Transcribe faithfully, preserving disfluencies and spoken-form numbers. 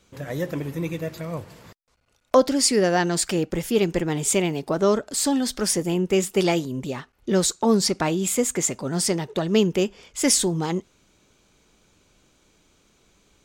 Allá también le tiene que dar trabajo. Otros ciudadanos que prefieren permanecer en Ecuador son los procedentes de la India. Los once países que se conocen actualmente se suman